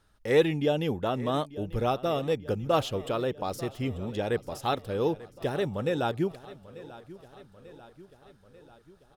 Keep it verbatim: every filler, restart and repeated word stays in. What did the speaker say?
air ઇન્ડિયાની ઉડાનમાં ઊભરાતા અને ગંદા શૌચાલય પાસેથી હું જ્યારે પસાર થયો ત્યારે મને લાગ્યું